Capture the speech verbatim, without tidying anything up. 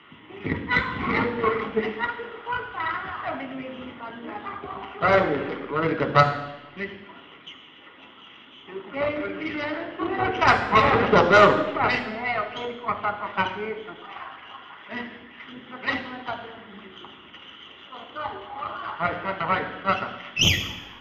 Ay, mana diketak? Está bom? É, eu quero cortar tua cabeça. Vai, canta, vai, canta.